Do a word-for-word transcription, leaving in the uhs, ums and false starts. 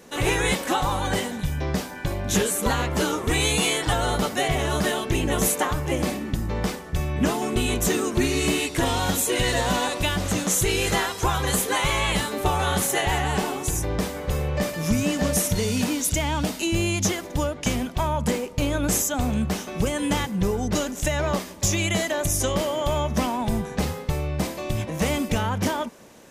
I hear it calling, just like the ringing of a bell. There'll be no stopping, no need to reconsider. Got to see that promised land for ourselves. We were slaves down in Egypt, working all day in the sun, when that no good Pharaoh treated us so